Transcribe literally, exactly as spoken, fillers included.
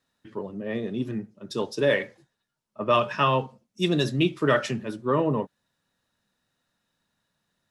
April and May, and even until today, about how even as meat production has grown over